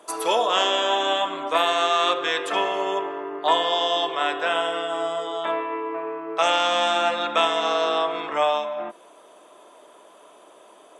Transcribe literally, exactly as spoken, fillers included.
توام و به تو آمدم قلبم را